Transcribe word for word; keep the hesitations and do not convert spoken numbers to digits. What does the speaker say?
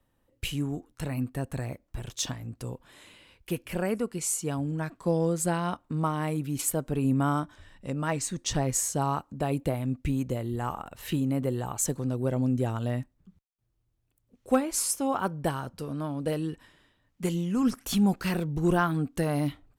più trentatré per cento, che credo che sia una cosa mai vista prima e mai successa dai tempi della fine della Seconda Guerra Mondiale. Questo ha dato, no, del, dell'ultimo carburante